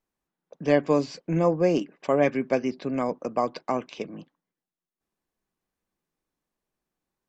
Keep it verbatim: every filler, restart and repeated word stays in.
There was no way for everybody to know about alchemy.